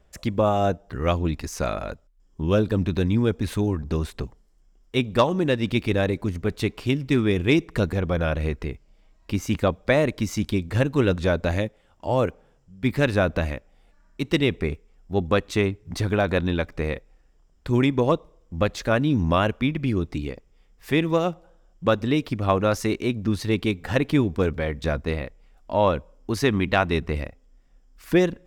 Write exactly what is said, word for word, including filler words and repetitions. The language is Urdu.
اس کی بات راہل کے ساتھ۔ Welcome to the new episode دوستو۔ ایک گاؤں میں ندی کے کنارے کچھ بچے کھیلتے ہوئے ریت کا گھر بنا رہے تھے۔ کسی کا پیر کسی کے گھر کو لگ جاتا ہے اور بکھر جاتا ہے۔ اتنے پہ وہ بچے جھگڑا کرنے لگتے ہیں، تھوڑی بہت بچکانی مار پیٹ بھی ہوتی ہے، پھر وہ بدلے کی بھاونا سے ایک دوسرے کے گھر کے اوپر بیٹھ جاتے ہیں اور اسے مٹا دیتے ہیں۔ پھر